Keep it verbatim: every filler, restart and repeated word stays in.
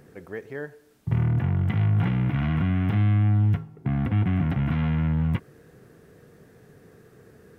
The grit here.